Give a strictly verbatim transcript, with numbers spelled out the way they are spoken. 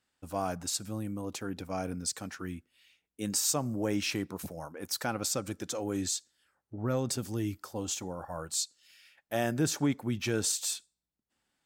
divide, the civilian-military divide in this country in some way, shape, or form. It's kind of a subject that's always relatively close to our hearts. And this week we just